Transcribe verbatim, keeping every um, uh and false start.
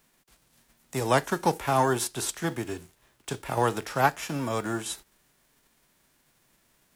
The electrical power is distributed to power the traction motors